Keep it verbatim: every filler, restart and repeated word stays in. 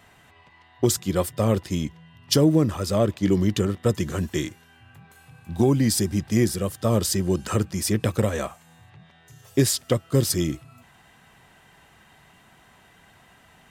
उसकी रफ्तार थी चौवन हजार किलोमीटर प्रति घंटे। गोली से भी तेज रफ्तार से वो धरती से टकराया। इस टक्कर से